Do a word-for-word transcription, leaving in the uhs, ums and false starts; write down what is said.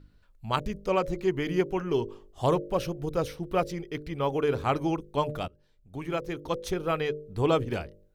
মাটির তলা থেকে বেরিয়ে পড়ল হরপ্পা সভ্যতার সুপ্রাচীন একটি নগরের হাড়গোড় কঙ্কাল, গুজরাতের কচ্ছের রানে ধোলাভিরায়